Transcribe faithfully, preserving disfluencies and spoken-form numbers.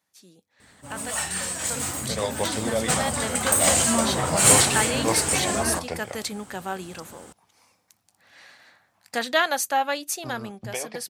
A tak to představujeme nevidomé a její zkušenosti Kateřinu Kavalírovou. Každá nastávající maminka se bez